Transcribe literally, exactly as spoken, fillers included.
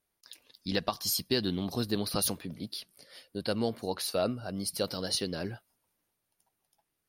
Il a participé à de nombreuses démonstrations publiques, notamment pour Oxfam, Amnesty International.